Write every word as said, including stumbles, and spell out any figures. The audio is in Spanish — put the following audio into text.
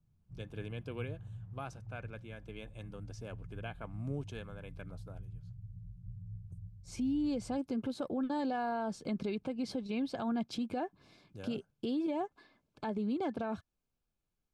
de entretenimiento de Corea, vas a estar relativamente bien en donde sea, porque trabajan mucho de manera internacional ellos. Sí, exacto. Incluso una de las entrevistas que hizo James a una chica, que ¿Ya? ella, adivina, trabaja